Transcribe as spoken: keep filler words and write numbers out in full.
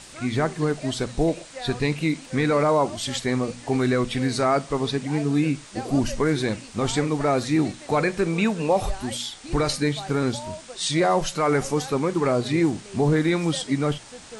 que já que o recurso é pouco, você tem que melhorar o sistema como ele é utilizado para você diminuir o custo. Por exemplo, nós temos no Brasil quarenta mil mortos por acidente de trânsito. Se a Austrália fosse o tamanho do Brasil, morreríamos, e nós